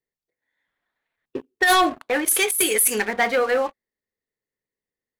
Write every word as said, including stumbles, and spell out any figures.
Então, eu esqueci, assim, na verdade eu eu